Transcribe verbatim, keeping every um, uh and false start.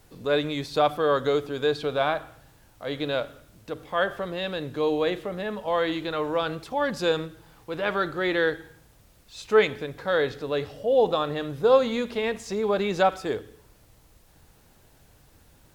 letting you suffer or go through this or that? Are you going to depart from him and go away from him? Or are you going to run towards him with ever greater strength and courage to lay hold on him, though you can't see what he's up to?